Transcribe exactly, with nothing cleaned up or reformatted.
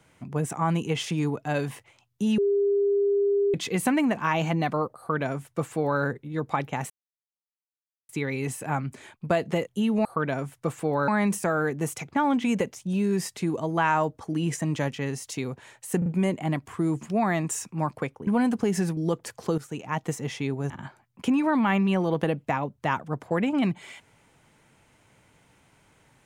was on the issue of e, which is something that I had never heard of before your podcast series, um, but that e heard of before. Warrants are this technology that's used to allow police and judges to submit and approve warrants more quickly. One of the places we looked closely at this issue was, uh, can you remind me a little bit about that reporting and